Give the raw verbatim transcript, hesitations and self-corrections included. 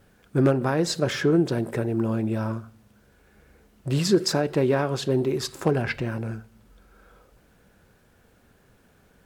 wenn man weiß, was schön sein kann im neuen Jahr. Diese Zeit der Jahreswende ist voller Sterne.